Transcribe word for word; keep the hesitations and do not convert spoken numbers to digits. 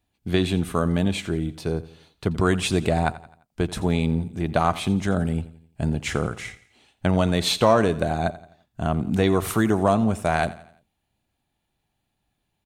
vision for a ministry to, to bridge the gap between the adoption journey and the church. And when they started that, um, they were free to run with that